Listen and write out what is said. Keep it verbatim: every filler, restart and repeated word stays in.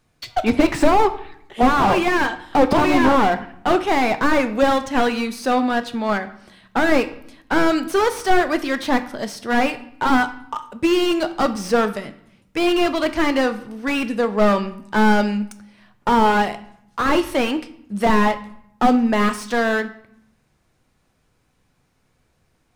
You think so? Wow. Oh, yeah. Oh, tell oh, me yeah. more. Okay, I will tell you so much more. All right, um, so let's start with your checklist, right? Uh, being observant, being able to kind of read the room. Um, uh, I think that a master